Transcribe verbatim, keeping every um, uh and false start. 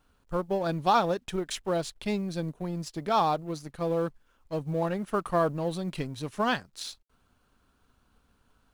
Purple and violet, to express kings and queens to God, was the color of mourning for cardinals and kings of France.